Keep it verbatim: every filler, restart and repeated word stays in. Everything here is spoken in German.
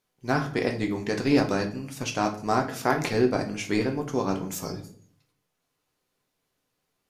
Nach Beendigung der Dreharbeiten verstarb Mark Frankel bei einem schweren Motorradunfall.